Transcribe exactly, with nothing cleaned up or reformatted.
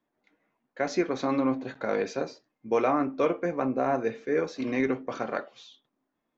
casi rozando nuestras cabezas, volaban torpes bandadas de feos y negros pajarracos.